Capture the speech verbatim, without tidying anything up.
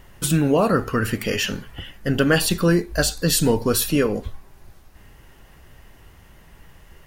Used in water purification and domestically as a smokeless fuel.